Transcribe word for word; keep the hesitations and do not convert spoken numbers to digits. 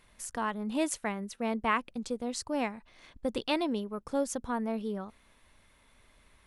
Scott and his friends ran back into their square, but the enemy were close upon their heel.